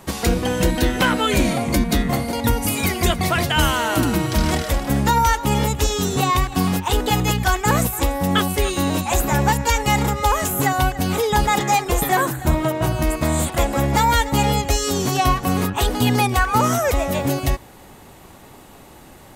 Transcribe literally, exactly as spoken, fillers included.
Vamos aí, Silvia Faida. Todo aquel día en que te conocí, así estabas tan hermoso, el lunar de mis ojos. Recuerdo aquel día en que me enamoré.